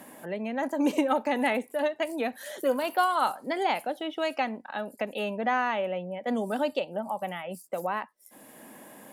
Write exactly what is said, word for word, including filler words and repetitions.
อะไรเงี้ย น่าจะ มี Organizer ตั้งเยอะ หรือไม่ก็นั่นแหละ ก็ช่วย ๆ กัน เอา กันเองก็ได้ อะไรเงี้ย แต่หนูไม่ค่อยเก่งเรื่อง Organize แต่ว่า